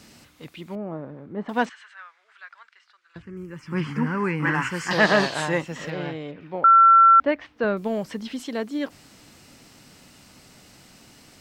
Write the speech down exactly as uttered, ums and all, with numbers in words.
Et puis bon, heu, mais ça va, ça ça ça ouvre la grande question de la féminisation Oui, du don. ah oui, hein, Voilà. ça c'est vrai, ah, C'est ça c'est vrai. et bon, texte, bon, c'est difficile à dire